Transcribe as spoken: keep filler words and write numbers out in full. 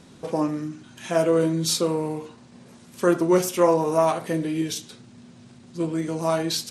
On heroin, so for the withdrawal of that I kind of used the legal highs